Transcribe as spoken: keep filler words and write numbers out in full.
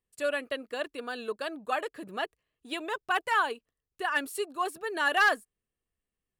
ریسٹورانٹن کٔر تمن لوٗکن گۄڈٕ خدمت یم مےٚ پتہٕ آیہ تہٕ امہ سۭتۍ گوس بہٕ ناراض۔